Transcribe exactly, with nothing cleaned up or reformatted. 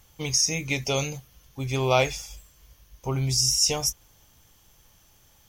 Remixé Get On With Your Life pour le musicien Stevie Wonder.